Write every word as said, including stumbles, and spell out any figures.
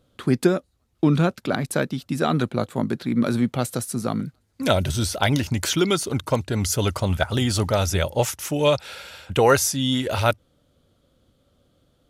Twitter und hat gleichzeitig diese andere Plattform betrieben. Also wie passt das zusammen? Ja, das ist eigentlich nichts Schlimmes und kommt im Silicon Valley sogar sehr oft vor. Dorsey hat